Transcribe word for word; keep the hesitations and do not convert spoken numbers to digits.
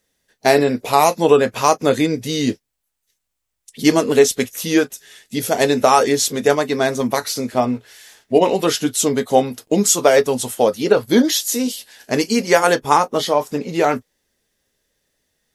einen Partner oder eine Partnerin, die jemanden respektiert, die für einen da ist, mit der man gemeinsam wachsen kann, wo man Unterstützung bekommt und so weiter und so fort. Jeder wünscht sich eine ideale Partnerschaft, einen idealen